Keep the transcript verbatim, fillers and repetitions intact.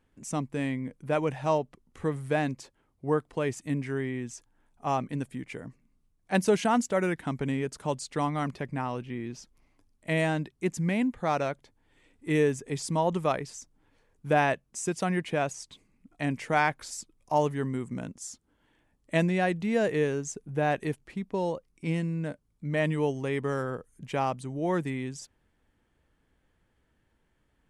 something that would help prevent workplace injuries um, in the future. And so Sean started a company. It's called Strong Arm Technologies. And its main product is a small device that sits on your chest and tracks all of your movements. And the idea is that if people in manual labor jobs wore these,